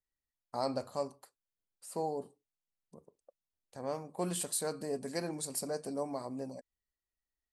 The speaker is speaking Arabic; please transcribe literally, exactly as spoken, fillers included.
عندك هالك، ثور، تمام. كل الشخصيات دي ده غير المسلسلات اللي هم عاملينها.